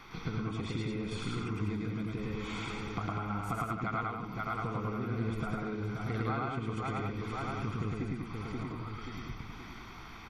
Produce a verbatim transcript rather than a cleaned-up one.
pero no sé si es suficientemente para, para aplicar algo. Está el, el bar, los que, los que